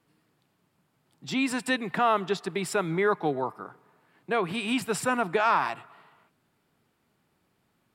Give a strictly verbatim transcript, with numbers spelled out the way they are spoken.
Jesus didn't come just to be some miracle worker. No, he, he's the Son of God.